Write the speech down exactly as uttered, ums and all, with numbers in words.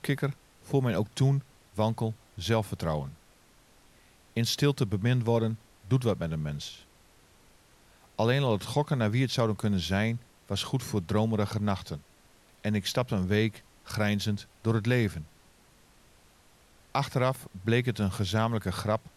kikker voel men ook toen wankel zelfvertrouwen. In stilte bemind worden doet wat met een mens. Alleen al het gokken naar wie het zouden kunnen zijn was goed voor dromerige nachten. En ik stapte een week grijnzend door het leven. Achteraf bleek het een gezamenlijke grap